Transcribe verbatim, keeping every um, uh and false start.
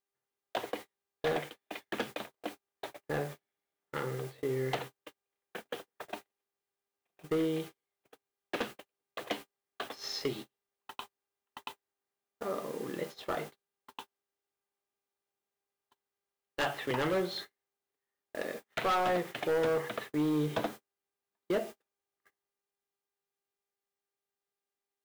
F, and here B, C. Oh, let's write that three numbers. Uh, five, four, three, yep.